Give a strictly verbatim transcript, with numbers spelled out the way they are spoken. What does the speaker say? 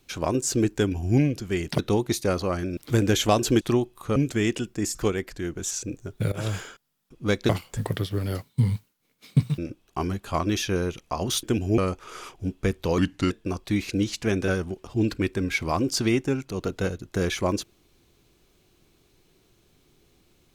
Schwanz mit dem Hund wedelt. Der Dog ist ja so ein, wenn der Schwanz mit Druck Hund wedelt, ist korrekt übersetzen. Ja. Ja. Ach, um Gottes Willen, ja. Hm. Ein amerikanischer aus dem Hund und bedeutet natürlich nicht, wenn der Hund mit dem Schwanz wedelt oder der, der Schwanz